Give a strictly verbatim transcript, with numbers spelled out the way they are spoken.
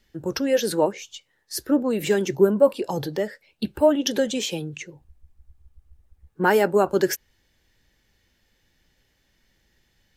Poczujesz złość? Spróbuj wziąć głęboki oddech i policz do dziesięciu. Maja była podekscytowana.